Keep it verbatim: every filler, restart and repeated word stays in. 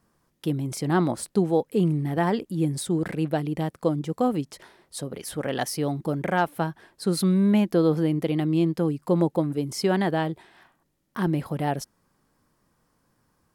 que mencionamos tuvo en Nadal y en su rivalidad con Djokovic, sobre su relación con Rafa, sus métodos de entrenamiento y cómo convenció a Nadal a mejorar